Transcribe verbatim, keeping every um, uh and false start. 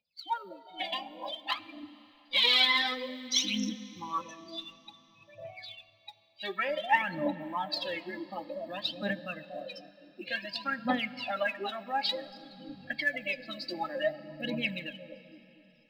The red animal belongs to a group called the brush-footed butterflies because its front legs are like little brushes. I tried to get close to one of them, but it gave me the